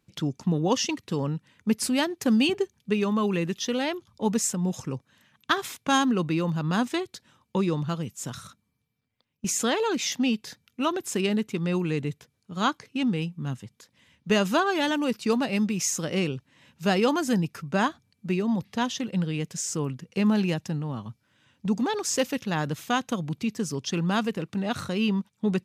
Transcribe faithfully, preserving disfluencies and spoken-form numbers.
כמו וושינגטון, מצוין תמיד ביום ההולדת שלהם או בסמוך לו. אף פעם לא ביום המוות או יום הרצח. ישראל הרשמית לא מציינת ימי הולדת, רק ימי מוות. בעבר היה לנו את יום האם בישראל, והיום הזה נקבע ביום מותה של הנריאטה סולד, אם עליית הנוער. דוגמה נוספת להעדפה התרבותית הזאת של מוות על פני החיים הוא